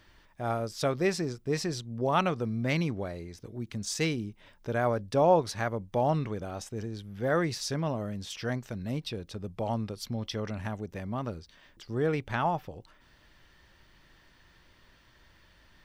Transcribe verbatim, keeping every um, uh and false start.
Uh, so this is this is one of the many ways that we can see that our dogs have a bond with us that is very similar in strength and nature to the bond that small children have with their mothers. It's really powerful.